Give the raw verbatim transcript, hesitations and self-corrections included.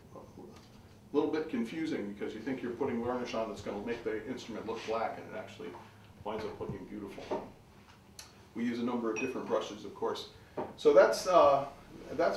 A little bit confusing because you think you're putting varnish on that's going to make the instrument look black, and it actually winds up looking beautiful. We use a number of different brushes, of course. So that's uh, that's